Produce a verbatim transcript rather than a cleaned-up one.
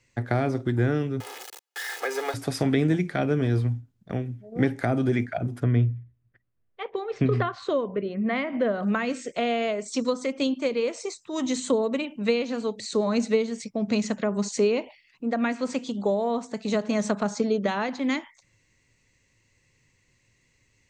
a casa, cuidando. Mas é uma situação bem delicada mesmo. É um mercado delicado também. É bom estudar sobre, né, Dan? Mas é, se você tem interesse, estude sobre, veja as opções, veja se compensa para você. Ainda mais você que gosta, que já tem essa facilidade, né?